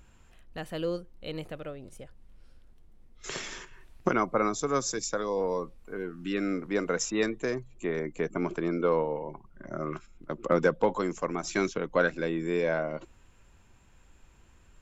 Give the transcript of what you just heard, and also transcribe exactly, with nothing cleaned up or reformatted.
la salud en esta provincia? Bueno, para nosotros es algo eh, bien, bien reciente, que, que estamos teniendo eh, de a poco información sobre cuál es la idea